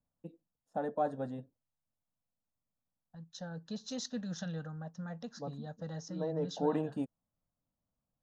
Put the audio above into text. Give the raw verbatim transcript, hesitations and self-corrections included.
साढ़े पाँच बजे। अच्छा, किस चीज़ की ट्यूशन ले रहे हो, मैथमेटिक्स की मतलब या फिर ऐसे ही नहीं नहीं, इंग्लिश कोडिंग वगैरह? की।